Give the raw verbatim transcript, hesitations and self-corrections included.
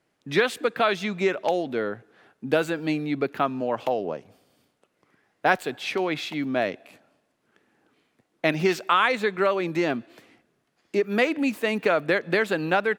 Just because you get older doesn't mean you become more holy. That's a choice you make. And his eyes are growing dim. It made me think of, there, there's another